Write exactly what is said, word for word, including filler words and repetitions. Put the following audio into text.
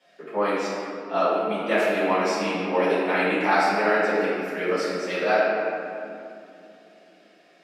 Points. Uh, we definitely want to see more than ninety passing yards. I think the three of us can say that.